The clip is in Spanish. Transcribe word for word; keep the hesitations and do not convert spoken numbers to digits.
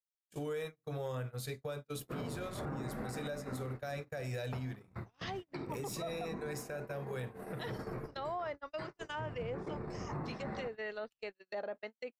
suben como a no sé cuántos pisos y después el ascensor cae en caída libre. Ay, no. Ese no está tan bueno. No, no me gusta nada de eso. Fíjate, de los que de repente